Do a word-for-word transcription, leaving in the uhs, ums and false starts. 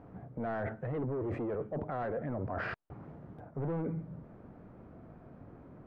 naar een heleboel rivieren op aarde en op Mars. We doen